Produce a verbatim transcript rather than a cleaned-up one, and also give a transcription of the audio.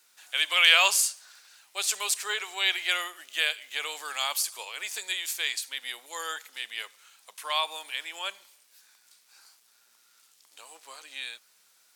Anybody else? What's your most creative way to get get get over an obstacle? Anything that you face, maybe at work, maybe a, a problem. Anyone? Nobody.